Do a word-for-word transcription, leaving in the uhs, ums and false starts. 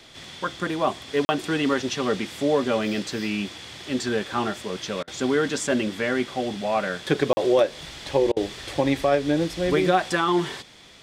worked pretty well. It went through the immersion chiller before going into the into the counterflow chiller. So we were just sending very cold water. Took about what, total twenty-five minutes maybe? We got down